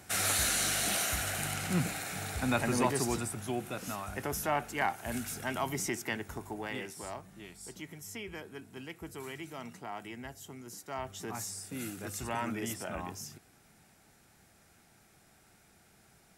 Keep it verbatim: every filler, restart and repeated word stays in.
Mm. And that and risotto just, will just absorb that now. Eh? It'll start, yeah, and, and obviously it's going to cook away yes. as well. Yes. But you can see that the, the liquid's already gone cloudy, and that's from the starch that's, I see. that's, that's around the asparagus. Now.